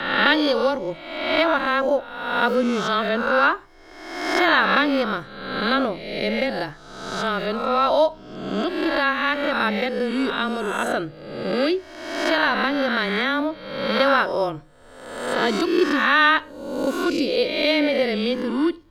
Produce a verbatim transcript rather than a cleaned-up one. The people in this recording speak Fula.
Bange worgo e wakago avenue Jean vingt-trois tela bange ma nano e bedda Jean vingt-trois o nukkita ha keɓa bedda rue Amadou Assane Muy tela bange ma ñaamo ndewa on sa jokkiti ha ko foti e temedere metre uji